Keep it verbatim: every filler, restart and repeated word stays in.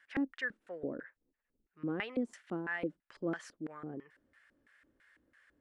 Chapter four. Minus five plus one.